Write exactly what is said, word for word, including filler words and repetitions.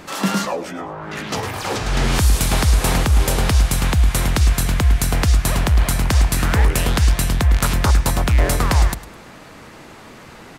Salve.